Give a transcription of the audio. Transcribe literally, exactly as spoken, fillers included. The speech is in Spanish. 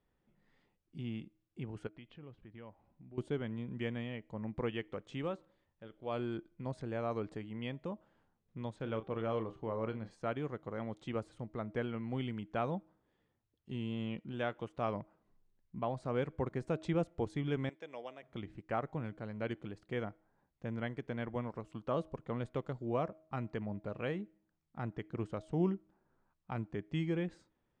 Y, y Vucetich los pidió. Vuce ven, viene con un proyecto a Chivas, el cual no se le ha dado el seguimiento, no se le ha otorgado los jugadores necesarios. Recordemos, Chivas es un plantel muy limitado y le ha costado. Vamos a ver, porque estas Chivas posiblemente no van a calificar con el calendario que les queda. Tendrán que tener buenos resultados porque aún les toca jugar ante Monterrey, ante Cruz Azul, ante Tigres